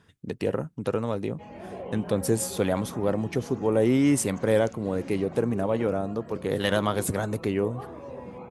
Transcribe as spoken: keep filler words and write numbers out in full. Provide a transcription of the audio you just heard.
de tierra, un terreno baldío. Entonces solíamos jugar mucho fútbol ahí y siempre era como de que yo terminaba llorando porque él era más grande que yo.